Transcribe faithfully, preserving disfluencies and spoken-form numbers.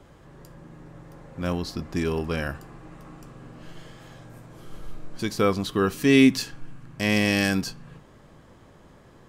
And that was the deal there. six thousand square feet, and